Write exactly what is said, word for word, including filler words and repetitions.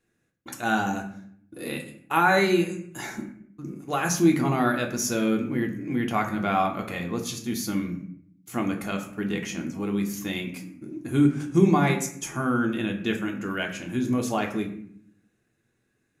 Uh, I last week on our episode we were we were talking about, okay, let's just do some from the cuff predictions. What do we think? Who who might turn in a different direction? Who's most likely